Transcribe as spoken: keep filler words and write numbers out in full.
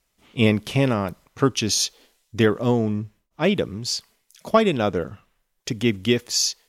and cannot purchase their own items, quite another to give gifts